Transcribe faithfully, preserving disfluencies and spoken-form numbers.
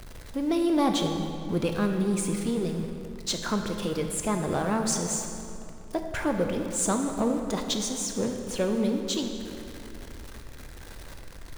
We may imagine, with the uneasy feeling which a complicated scandal arouses, that probably some old duchesses were thrown in cheap.